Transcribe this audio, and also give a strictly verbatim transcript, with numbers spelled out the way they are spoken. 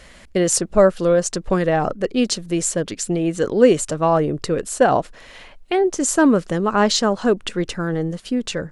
It is superfluous to point out that each of these subjects needs at least a volume to itself, and to some of them I shall hope to return in the future.